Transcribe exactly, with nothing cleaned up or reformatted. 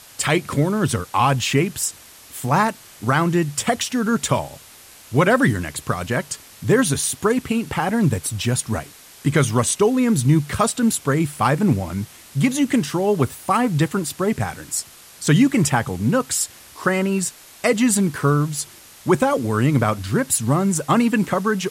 Tight corners or odd shapes? Flat, rounded, textured, or tall? Whatever your next project, there's a spray paint pattern that's just right. Because Rust-Oleum's new Custom Spray five in one gives you control with five different spray patterns. So you can tackle nooks, crannies, edges, and curves without worrying about drips, runs, uneven coverage,